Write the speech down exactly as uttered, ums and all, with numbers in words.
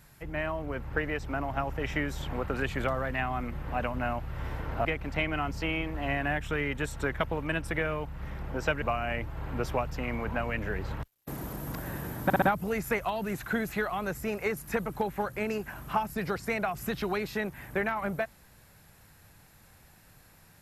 Male with previous mental health issues. What those issues are right now, I'm, I don't know. Uh, get containment on scene, and actually just a couple of minutes ago, the subject by the SWAT team with no injuries. Now, police say all these crews here on the scene is typical for any hostage or standoff situation. They're now in